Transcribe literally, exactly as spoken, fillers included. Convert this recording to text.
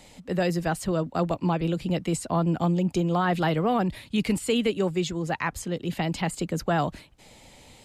those of us who are, are, might be looking at this on, on LinkedIn Live later on, you can see that your visuals are absolutely fantastic as well.